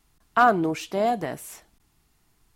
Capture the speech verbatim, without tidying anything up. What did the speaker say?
annorstädes